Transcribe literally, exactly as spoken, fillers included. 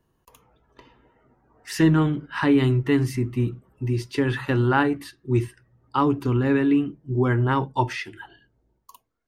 Xenon high-intensity discharge headlights with auto-leveling were now optional.